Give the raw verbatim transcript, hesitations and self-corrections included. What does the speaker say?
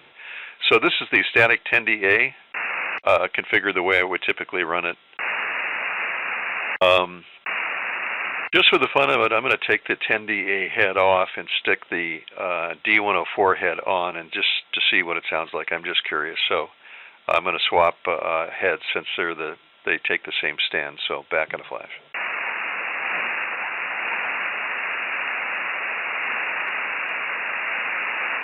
So this is the static ten D A uh, configured the way I would typically run it. Um, just for the fun of it, I'm going to take the ten D A head off and stick the uh, D one oh four head on, and just to see what it sounds like. I'm just curious. So I'm going to swap uh, heads since they're the they take the same stand. So back in a flash.